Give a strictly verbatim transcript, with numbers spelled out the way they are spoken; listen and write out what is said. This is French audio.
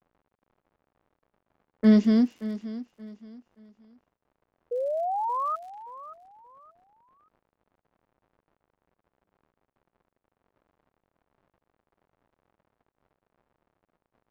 Mmh mh. Mmh mh. Mmh mh. Mmh mh.